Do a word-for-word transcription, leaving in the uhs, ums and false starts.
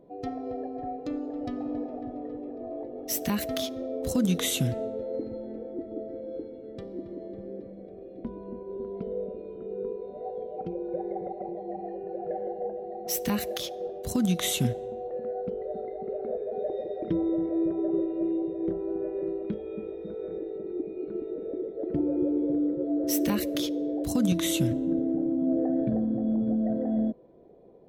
Stark Productions. Stark Productions. Stark Productions.